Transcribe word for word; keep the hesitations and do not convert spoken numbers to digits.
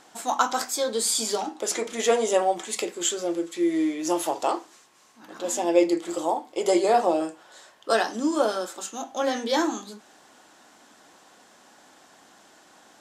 Enfants à partir de six ans. Parce que plus jeunes, ils aimeront plus quelque chose un peu plus enfantin. Voilà. Donc là, c'est un réveil de plus grand. Et d'ailleurs... Euh... Voilà, nous, euh, franchement, on l'aime bien. On...